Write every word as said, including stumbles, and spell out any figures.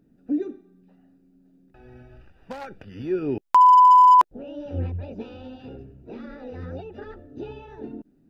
Will you? Fuck you. We represent the Lollipop Guild.